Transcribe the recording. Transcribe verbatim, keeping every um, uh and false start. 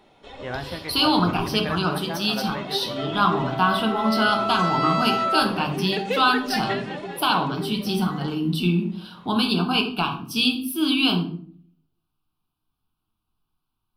所以我们感谢朋友去机场时让我们搭顺风车，但我们会更感激专程载我们去机场的邻居，我们也会感激自愿